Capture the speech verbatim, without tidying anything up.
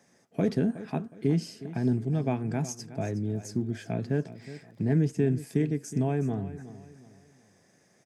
Heute habe ich einen wunderbaren Gast bei mir zugeschaltet, nämlich den Felix Neumann.